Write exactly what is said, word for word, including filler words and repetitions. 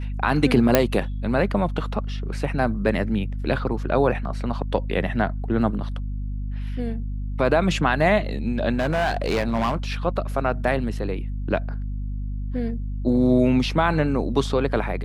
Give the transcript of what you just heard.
عندك مم. الملائكة الملائكة ما بتخطئش، بس احنا بني ادمين في الاخر وفي الاول، احنا اصلنا خطاء، يعني احنا كلنا بنخطئ. مم. فده مش معناه ان ان انا يعني لو ما عملتش خطأ فانا ادعي المثالية، لا. مم. ومش معنى انه، بص اقول لك على حاجة،